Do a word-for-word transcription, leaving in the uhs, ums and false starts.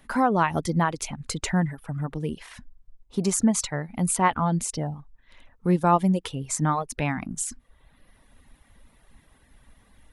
Carlyle did not attempt to turn her from her belief. He dismissed her and sat on still, revolving the case in all its bearings.